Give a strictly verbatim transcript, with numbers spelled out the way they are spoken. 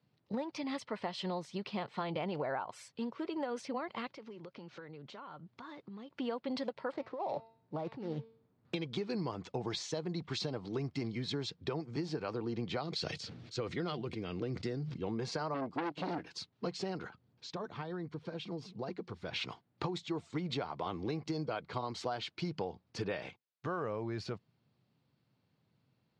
LinkedIn has professionals you can't find anywhere else, including those who aren't actively looking for a new job, but might be open to the perfect role, like me. In a given month, over seventy percent of LinkedIn users don't visit other leading job sites. So if you're not looking on LinkedIn, you'll miss out on great candidates, like Sandra. Start hiring professionals like a professional. Post your free job on linkedin dot com slash people today. Burrow is a